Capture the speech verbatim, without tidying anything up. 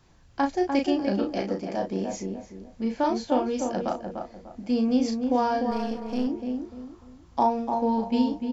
After taking a look at the database, we found stories about Denise Phua Lay Peng, Ong Koh Bee,